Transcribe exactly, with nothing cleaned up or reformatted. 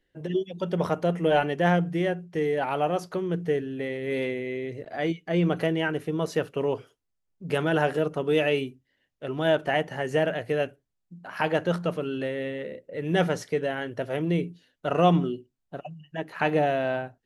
ده اللي كنت بخطط له، يعني دهب ديت على راس قمة ال- اي اي مكان يعني في مصيف تروح. جمالها غير طبيعي. المية بتاعتها زرقاء كده، حاجة تخطف ال- النفس كده، يعني انت فاهمني. الرمل الرمل هناك حاجة